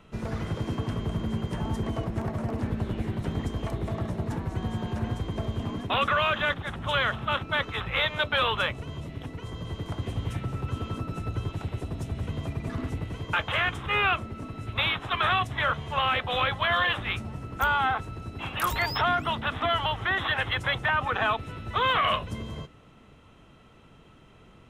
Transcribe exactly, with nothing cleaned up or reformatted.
All garage exits clear. Suspect is in the building. I can't see him! Need some help here, flyboy. Where is he? Uh, you can toggle to thermal vision if you think that would help. Oh!